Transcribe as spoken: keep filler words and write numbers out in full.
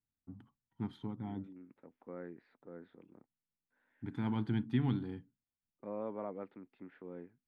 في نفس الوقت عادي. مم، طب كويس كويس والله. بتلعب التيمت تيم ولا ايه؟ اه بلعب التيمت تيم شوية.